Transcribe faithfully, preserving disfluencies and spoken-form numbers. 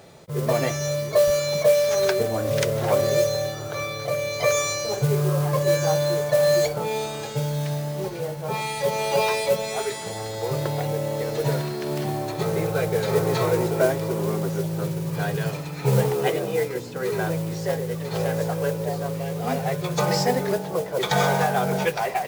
Good morning. Good morning. Good morning. It seems like a these facts in the room is just perfect. I know. But I didn't hear your story about it. You said it. Did you send a clip to somebody? I, I, I sent a clip to a cousin. It's that out of shit. I had.